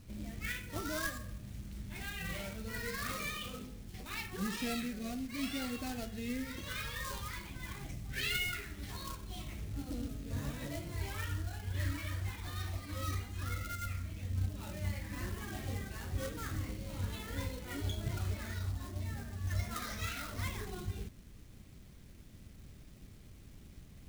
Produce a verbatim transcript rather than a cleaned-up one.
Xem đi con, đi theo người ta làm gì?